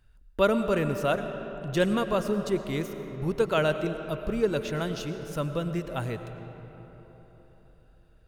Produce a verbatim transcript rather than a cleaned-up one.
परंपरेनुसार, जन्मापासूनचे केस भूतकाळातील अप्रिय लक्षणांशी संबंधित आहेत.